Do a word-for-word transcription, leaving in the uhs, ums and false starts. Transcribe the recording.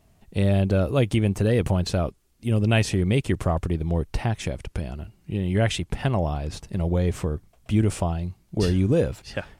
And uh, like even today it points out, you know, the nicer you make your property, the more tax you have to pay on it. You know, you're actually penalized in a way for beautifying where you live. Yeah.